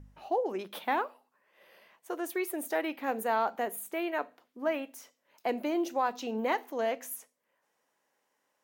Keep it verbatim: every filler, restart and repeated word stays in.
Holy cow! So this recent study comes out that staying up late and binge watching Netflix